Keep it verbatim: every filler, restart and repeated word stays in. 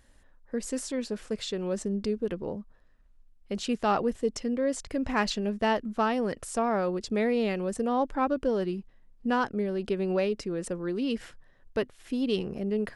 Her sister's affliction was indubitable, and she thought with the tenderest compassion of that violent sorrow which Marianne was in all probability not merely giving way to as a relief, but feeding and encouraging